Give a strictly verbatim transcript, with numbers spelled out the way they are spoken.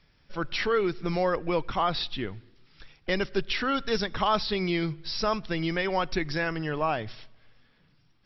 for truth, the more it will cost you. And if the truth isn't costing you something, you may want to examine your life.